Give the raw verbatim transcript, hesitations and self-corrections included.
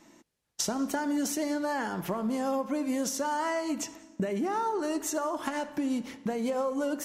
Sometimes you see them from your previous sight. They all look so happy, they all look